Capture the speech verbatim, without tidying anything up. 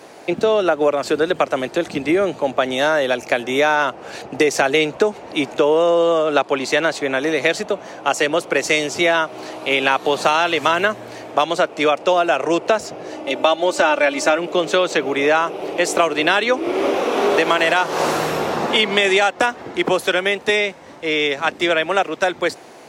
La gobernación del departamento del Quindío, en compañía de la alcaldía de Salento y toda la Policía Nacional y el Ejército, hacemos presencia en la Posada Alemana. Vamos a activar todas las rutas, eh, vamos a realizar un consejo de seguridad extraordinario de manera inmediata y posteriormente eh, activaremos la ruta del puesto